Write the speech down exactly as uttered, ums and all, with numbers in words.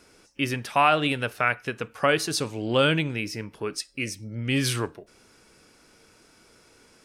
is entirely in the fact that the process of learning these inputs is miserable.